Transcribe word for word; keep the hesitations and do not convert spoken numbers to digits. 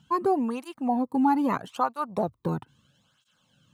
ᱱᱚᱣᱟ ᱫᱚ ᱢᱤᱨᱤᱠ ᱢᱚᱦᱚᱠᱩᱢᱟ ᱨᱮᱭᱟᱜ ᱥᱚᱫᱚᱨ ᱫᱚᱯᱛᱚᱨ᱾